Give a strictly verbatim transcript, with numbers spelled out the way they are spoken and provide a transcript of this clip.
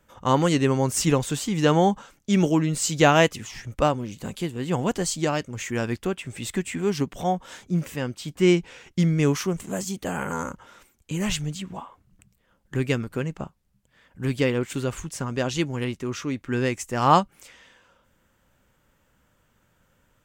À un moment, il y a des moments de silence aussi, évidemment. Il me roule une cigarette, je fume pas, moi je dis t'inquiète, vas-y, envoie ta cigarette, moi je suis là avec toi, tu me fais ce que tu veux, je prends. Il me fait un petit thé, il me met au chaud, il me fait vas-y, talala. Et là, je me dis, waouh, le gars me connaît pas. Le gars, il a autre chose à foutre, c'est un berger, bon, il était au chaud, il pleuvait, et cetera.